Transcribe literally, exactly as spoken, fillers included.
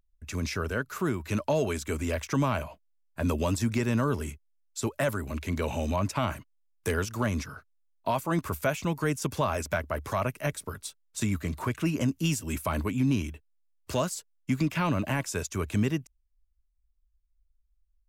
to ensure their crew can always go the extra mile, and the ones who get in early so everyone can go home on time. There's Grainger, offering professional-grade supplies backed by product experts so you can quickly and easily find what you need. Plus, you can count on access to a committed